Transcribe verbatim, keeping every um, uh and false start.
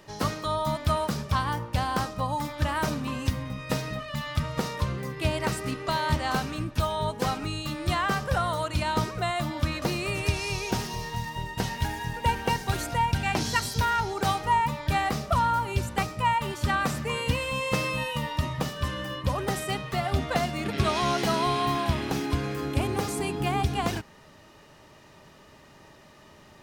Todo acabou pra min. Quedaste para min todo, a miña gloria, o meu vivir. De que pois te queixas, Mauro, de que pois te queixas ti. Con ese teu pedir tolo, que non sei que quer.